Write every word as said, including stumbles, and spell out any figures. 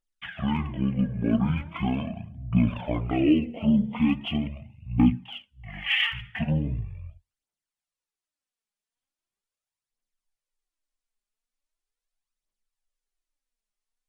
Strengelde Marieke de garnaalkroketten met de citroen.